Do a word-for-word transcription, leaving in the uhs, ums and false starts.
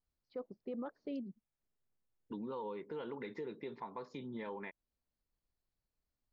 chưa được tiêm vaccine. Đúng rồi, tức là lúc đấy chưa được tiêm phòng vaccine nhiều này.